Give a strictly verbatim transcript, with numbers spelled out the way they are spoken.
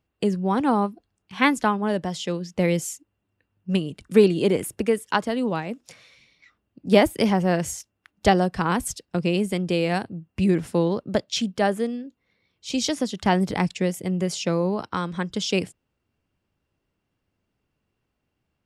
is one of, hands down, one of the best shows there is made. Really, it is. Because I'll tell you why. Yes, it has a stellar cast. Okay, Zendaya, beautiful. But she doesn't, she's just such a talented actress in this show. Um, Hunter Schafer.